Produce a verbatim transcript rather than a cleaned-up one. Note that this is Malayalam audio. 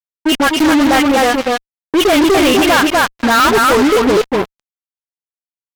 ഭക്ഷണമുണ്ടാക്കിയത്? ഇതെന്റെ രഹിത നാം കൊണ്ടുപോകും.